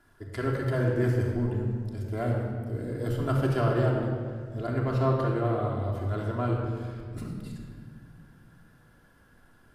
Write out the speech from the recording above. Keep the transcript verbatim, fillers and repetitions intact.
Creo que cae el diez de junio de este año. Es una fecha variable. El año pasado cayó a, a finales de mayo.